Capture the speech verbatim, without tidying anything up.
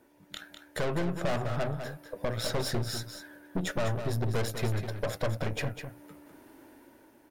Kelvin Fahrenheit or Celsius, which one is the best unit of temperature?